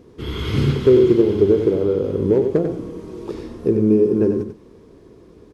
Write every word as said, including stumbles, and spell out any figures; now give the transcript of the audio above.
كتير كده متداخل على الموقع ان